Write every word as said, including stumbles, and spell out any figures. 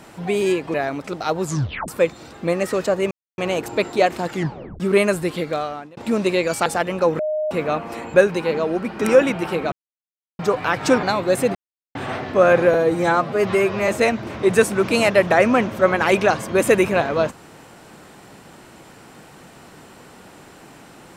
भी मतलब I was satisfied. मैंने सोचा था, मैंने एक्सपेक्ट किया था कि यूरेनस दिखेगा, नेपट्यून दिखेगा, सैटर्न का दिखेगा, बेल दिखेगा, वो भी क्लियरली दिखेगा जो एक्चुअल ना वैसे। पर यहाँ पे देखने से it's just looking at a diamond from N I glass वैसे दिख रहा है बस।